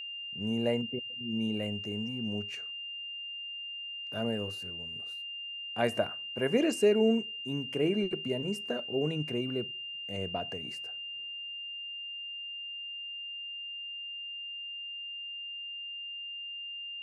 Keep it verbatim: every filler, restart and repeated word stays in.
Ni la ente- ni la entendí mucho. Dame dos segundos. Ahí está. ¿Prefieres ser un increíble pianista o un increíble eh, baterista?